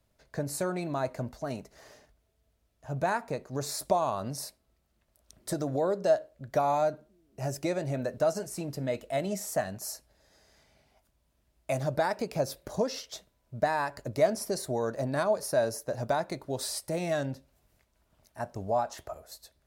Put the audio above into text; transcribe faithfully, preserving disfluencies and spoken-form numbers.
concerning my complaint. Habakkuk responds to the word that God has given him that doesn't seem to make any sense. And Habakkuk has pushed back against this word, and now it says that Habakkuk will stand at the watchpost.